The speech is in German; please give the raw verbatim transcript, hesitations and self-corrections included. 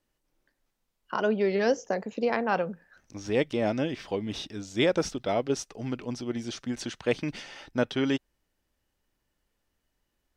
Hallo Julius, danke für die Einladung. Sehr gerne. Ich freue mich sehr, dass du da bist, um mit uns über dieses Spiel zu sprechen. Natürlich